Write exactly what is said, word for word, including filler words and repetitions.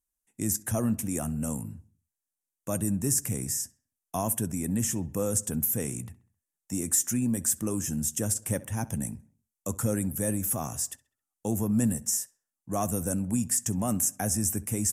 is currently unknown. But in this case, after the initial burst and fade, the extreme explosions just kept happening, occurring very fast, over minutes, rather than weeks to months as is the case